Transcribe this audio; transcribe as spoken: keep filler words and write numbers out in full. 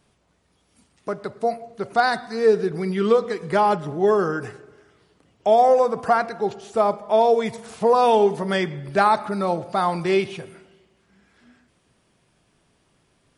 But the, the fact is that when you look at God's Word, all of the practical stuff always flowed from a doctrinal foundation.